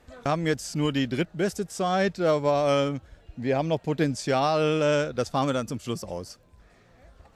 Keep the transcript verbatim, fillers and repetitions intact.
Wir haben jetzt nur die drittbeste Zeit, aber wir haben noch Potenzial, das fahren wir dann zum Schluss aus.